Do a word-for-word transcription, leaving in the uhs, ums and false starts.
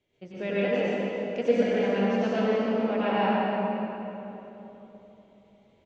verdes que se prestan justamente como para